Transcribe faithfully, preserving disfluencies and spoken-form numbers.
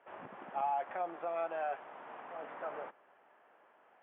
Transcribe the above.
Uh, comes on, uh,